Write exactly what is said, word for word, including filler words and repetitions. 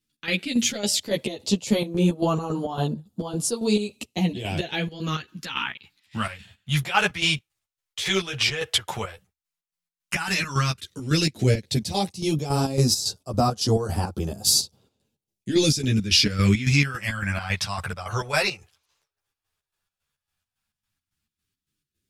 I can trust Cricket to train me one-on-one once a week and yeah. that I will not die. Right. You've got to be too legit to quit. Got to interrupt really quick to talk to you guys about your happiness. You're listening to the show. You hear Erin and I talking about her wedding.